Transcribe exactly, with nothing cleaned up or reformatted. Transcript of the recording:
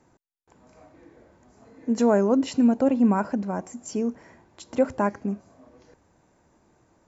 джой лодочный мотор ямаха двадцать сил четырехтактный